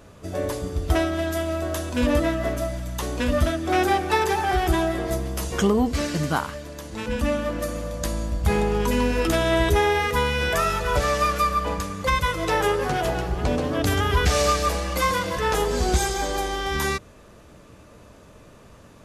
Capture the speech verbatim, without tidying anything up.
Klub dva.